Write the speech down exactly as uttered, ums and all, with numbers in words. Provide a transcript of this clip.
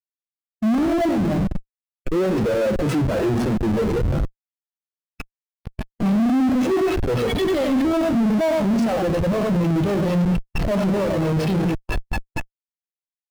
因为你的不是反应性不够简单。嗯，就是这点说你在很小的时候，你就跟他说我们是